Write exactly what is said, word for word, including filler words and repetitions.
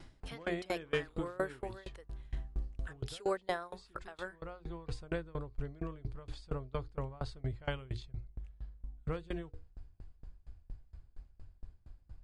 Can you take my word for it that I'm cured now forever? Razgovor sa nedavno preminulim profesorom doktorom Vasom Mihajlovićem. Rođen je u